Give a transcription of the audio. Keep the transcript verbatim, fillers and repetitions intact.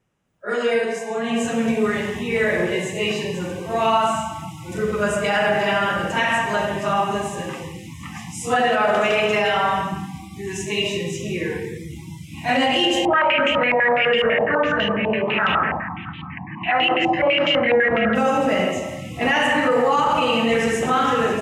Earlier this morning, some of you were in here and we did Stations of the Cross. A group of us gathered down at the tax collector's office and sweated our way down through the stations here. And at each place there is a person who you count. At each station there is a moment. And as we were walking, and there's this mantra that